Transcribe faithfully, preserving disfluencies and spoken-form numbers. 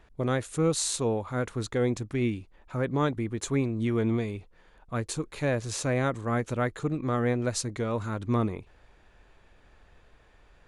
When I first saw how it was going to be, how it might be between you and me, I took care to say outright that I couldn't marry unless a girl had money.